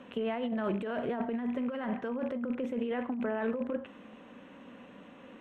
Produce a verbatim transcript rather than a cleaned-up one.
que ay no, yo apenas tengo el antojo, tengo que salir a comprar algo porque